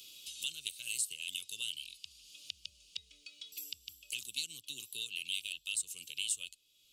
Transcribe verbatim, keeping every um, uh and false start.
van a viajar este año a Kobani. El gobierno turco le niega el paso fronterizo al